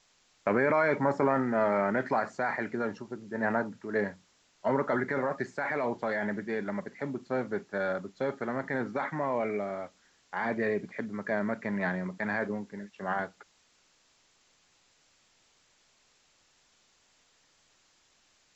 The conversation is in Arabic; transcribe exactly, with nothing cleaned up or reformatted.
طب ايه رأيك مثلا آه، نطلع الساحل كده نشوف الدنيا هناك بتقول ايه؟ عمرك قبل كده رحت الساحل او ص- يعني بت... لما بتحب تصيف بت... بتصيف في الاماكن الزحمة ولا عادي بتحب مكان اماكن يعني مكان هادي ممكن يمشي معاك؟